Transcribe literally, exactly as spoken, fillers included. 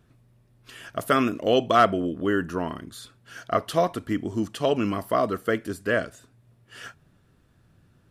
I found an old Bible with weird drawings. I've talked to people who've told me my father faked his death.